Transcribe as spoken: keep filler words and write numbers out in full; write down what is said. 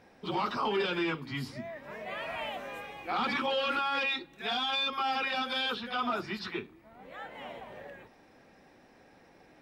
Wakauya M D C. Ati kuona ya mari anga shika mazichike.